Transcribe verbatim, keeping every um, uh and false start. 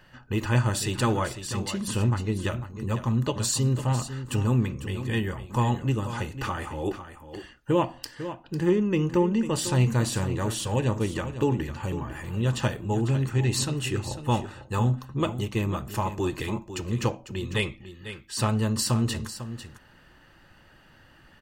你睇下四周圍，成千上萬嘅人，有咁多嘅鮮花，仲有明媚嘅陽光，呢個係太好。佢話你令到呢個世界上有所有嘅人都聯繫埋喺一齊，無論佢哋身處何方，有乜嘢嘅文化背景、種族、年齡。山恩心情